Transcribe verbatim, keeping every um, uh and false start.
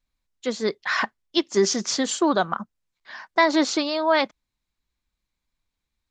就是很一直是吃素的嘛。但是是因为